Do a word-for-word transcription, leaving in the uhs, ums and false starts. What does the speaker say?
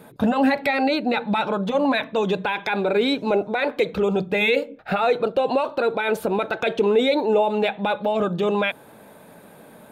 พนองเหตุการณ์นี้เนี่ยบางรถยนต์แมคโตโยต้าคัมรีมันบ้านกิจโคลนเตหายบรรทุกมอกตระบานสมรรถกรรมจุ่มนี้นอมเนี่ยบางบอรถยนต์แมค